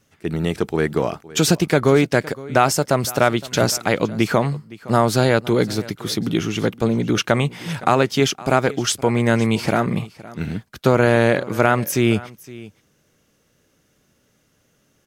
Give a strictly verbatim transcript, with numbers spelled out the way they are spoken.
keď mi niekto povie Goa. Čo sa týka Goji, tak dá sa tam stráviť čas aj oddychom. Naozaj, a tú exotiku si budeš užívať plnými dúškami, ale tiež práve už spomínanými chrámmi, mm-hmm. ktoré v rámci